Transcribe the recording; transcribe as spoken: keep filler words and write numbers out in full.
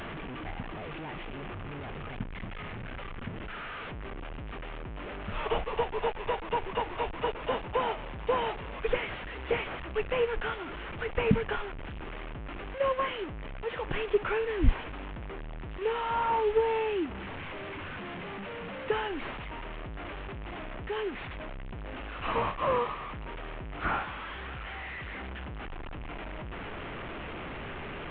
to be fair, but if you actually really have a quick. Yes, yes, my favourite colour, my favourite colour. No way, I just got painted Chronos. No way. Ghost. Ghost.